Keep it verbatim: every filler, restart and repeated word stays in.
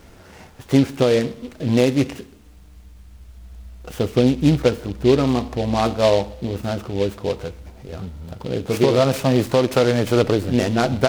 S tim što je Nedić sa svojim infrastrukturama pomagao Jugoslavensku vojsku otadžbini. Tako da je to bilo... Što današnji istoričari neće da priznaju. Ne,